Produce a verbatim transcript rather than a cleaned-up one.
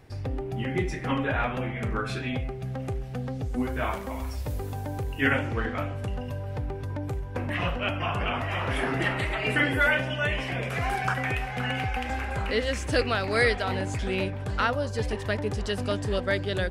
You get to come to Avila University without cost. You don't have to worry about it. Congratulations! It just took my words, honestly. I was just expecting to just go to a regular